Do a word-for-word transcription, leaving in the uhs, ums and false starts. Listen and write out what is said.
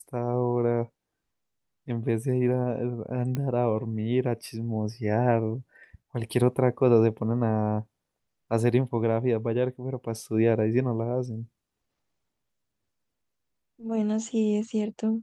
esta hora, en vez de ir a, a andar a dormir, a chismosear, cualquier otra cosa, se ponen a, a hacer infografías, vaya a ver que fuera para estudiar, ahí sí no la hacen. Bueno, sí, es cierto.